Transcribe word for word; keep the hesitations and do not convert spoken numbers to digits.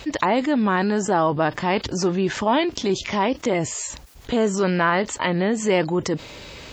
und allgemeine Sauberkeit sowie Freundlichkeit des Personals eine sehr gute